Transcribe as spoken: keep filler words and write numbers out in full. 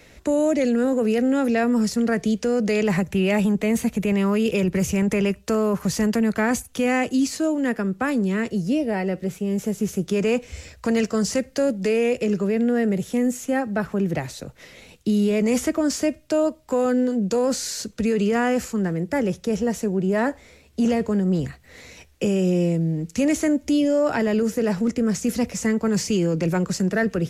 Por el nuevo gobierno hablábamos hace un ratito de las actividades intensas que tiene hoy el presidente electo José Antonio Kast, que hizo una campaña y llega a la presidencia, si se quiere, con el concepto del gobierno de emergencia bajo el brazo. Y en ese concepto con dos prioridades fundamentales, que es la seguridad y la economía. Eh, tiene sentido a la luz de las últimas cifras que se han conocido del Banco Central, por ejemplo,